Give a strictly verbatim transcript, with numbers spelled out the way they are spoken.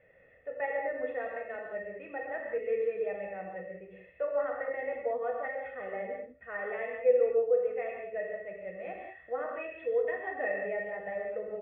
तो पहले मैं मुशाब में काम करती थी, मतलब विलेज एरिया में काम करती थी। तो वहाँ पे मैंने बहुत सारे थाईलैंड थाईलैंड के लोगों को देखा एग्रीकल्चर सेक्टर में। वहाँ पे एक छोटा सा घर दिया जाता है उन लोगों